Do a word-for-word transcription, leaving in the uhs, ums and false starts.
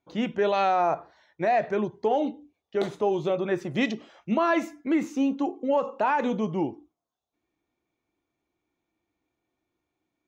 aqui pela, né, pelo tom que eu estou usando nesse vídeo, mas me sinto um otário, Dudu.